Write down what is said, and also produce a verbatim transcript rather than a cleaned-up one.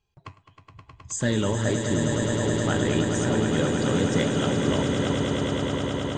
細佬喺屯門豪發里收養咗一隻流浪狗